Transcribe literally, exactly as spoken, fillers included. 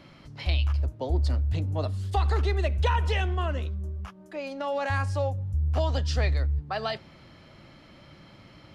Pink. The bullets are pink, motherfucker! Give me the goddamn money! Okay, you know what, asshole? Pull the trigger. My life